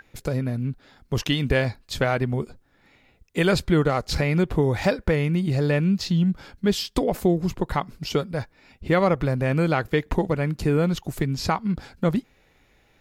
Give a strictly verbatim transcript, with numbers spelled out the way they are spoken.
efter hinanden, måske endda tværtimod. Ellers blev der trænet på halv bane i halvanden time med stor fokus på kampen søndag. Her var der blandt andet lagt vægt på, hvordan kæderne skulle finde sammen, når vi